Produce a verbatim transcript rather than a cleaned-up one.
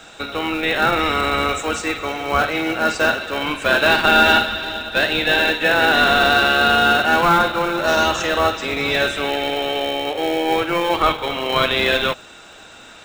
لأنفسكم وإن أسأتم فلها فإذا جاء وعد الآخرة ليسوءوا وجوهكم وليدخلوا